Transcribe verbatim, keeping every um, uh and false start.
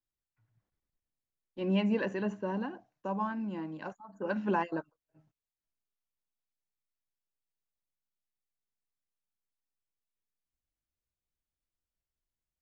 يعني هي دي الأسئلة السهلة طبعا، يعني أصعب سؤال في العالم.